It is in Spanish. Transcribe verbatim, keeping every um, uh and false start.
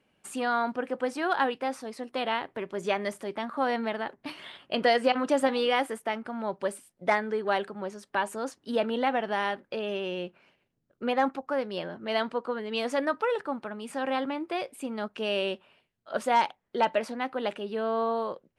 Porque pues yo ahorita soy soltera, pero pues ya no estoy tan joven, ¿verdad? Entonces ya muchas amigas están como pues dando igual como esos pasos y a mí la verdad eh, me da un poco de miedo, me da un poco de miedo, o sea, no por el compromiso realmente, sino que, o sea, la persona con la que yo